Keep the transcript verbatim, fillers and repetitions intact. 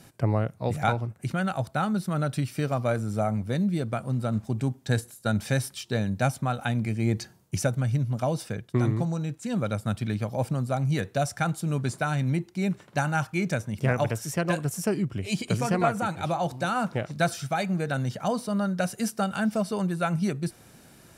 da mal auftauchen. Ja, ich meine, auch da müssen wir natürlich fairerweise sagen, wenn wir bei unseren Produkttests dann feststellen, dass mal ein Gerät, ich sag mal, hinten rausfällt, mhm. dann kommunizieren wir das natürlich auch offen und sagen, hier, das kannst du nur bis dahin mitgehen, danach geht das nicht. Ja, aber auch, das ist ja noch, das ist ja üblich. Ich, ich wollte ja mal sagen, aber auch da, ja. das schweigen wir dann nicht aus, sondern das ist dann einfach so und wir sagen, hier, bis